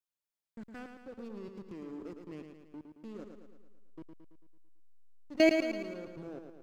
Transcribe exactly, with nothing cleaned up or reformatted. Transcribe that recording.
Perhaps what we need to do is make you feel it. Today we learn more